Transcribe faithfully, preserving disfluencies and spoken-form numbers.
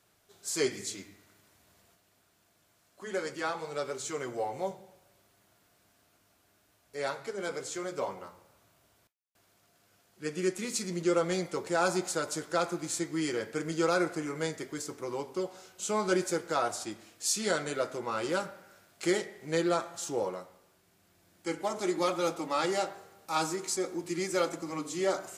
sedici. Qui la vediamo nella versione uomo e anche nella versione donna. Le direttrici di miglioramento che ASICS ha cercato di seguire per migliorare ulteriormente questo prodotto sono da ricercarsi sia nella tomaia che nella suola. Per quanto riguarda la tomaia, ASICS utilizza la tecnologia